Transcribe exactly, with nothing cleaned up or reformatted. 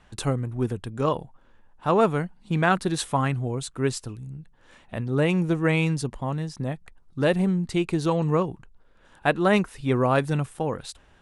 determined whither to go. However, he mounted his fine horse, Gristeling, and laying the reins upon his neck, let him take his own road. At length he arrived in a forest,